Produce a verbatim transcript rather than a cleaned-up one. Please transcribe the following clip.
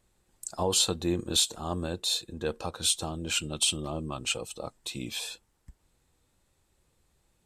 Außerdem ist Ahmed in der pakistanischen Nationalmannschaft aktiv.